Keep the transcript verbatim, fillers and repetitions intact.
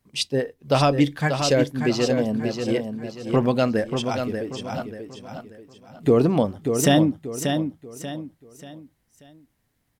işte daha işte bir kalp işaretini beceremeyen, beceremeyen, beceremeyen propaganda yapmış. Propaganda yapmış. Gördün mü onu? Gördün sen, mü onu? Gördün sen, mü onu? sen, sen, sen, sen